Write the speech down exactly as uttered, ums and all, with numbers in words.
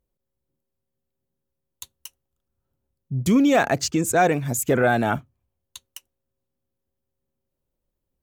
Duniya a cikin tsarin hasken rana.